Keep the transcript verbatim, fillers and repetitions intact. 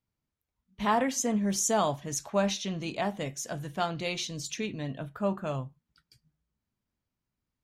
Patterson herself has questioned the ethics of the Foundation's treatment of Coco.